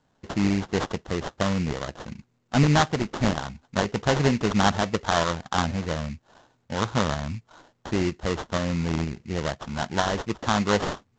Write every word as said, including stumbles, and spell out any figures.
to use this to postpone the election. I mean, not that he can, right? The president does not have the power on his own or her own to postpone the, the election. That lies with Congress.